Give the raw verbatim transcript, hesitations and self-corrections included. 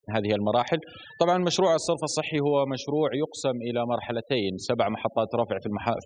هذه المراحل. طبعا مشروع الصرف الصحي هو مشروع يقسم إلى مرحلتين، سبع محطات رفع في